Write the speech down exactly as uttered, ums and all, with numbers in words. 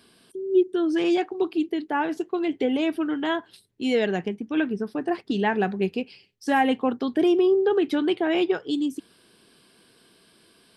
Y entonces ella como que intentaba a veces con el teléfono, nada, y de verdad que el tipo lo que hizo fue trasquilarla, porque es que, o sea, le cortó tremendo mechón de cabello y ni siquiera